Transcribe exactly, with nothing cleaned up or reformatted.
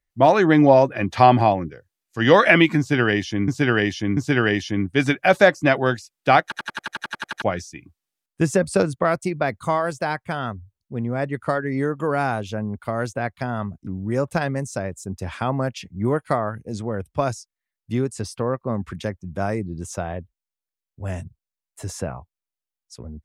Molly Ringwald and Tom Hollander. For your Emmy consideration, consideration, consideration, visit f x networks dot y c. This episode is brought to you by Cars dot com. When you add your car to your garage on Cars dot com, real-time insights into how much your car is worth. Plus, view its historical and projected value to decide when to sell. So when